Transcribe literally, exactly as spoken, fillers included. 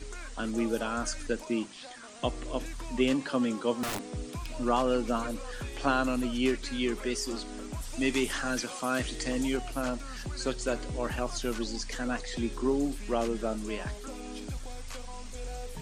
and we would ask that the up, up the incoming government, rather than plan on a year-to-year basis, maybe has a five to ten year plan such that our health services can actually grow rather than react.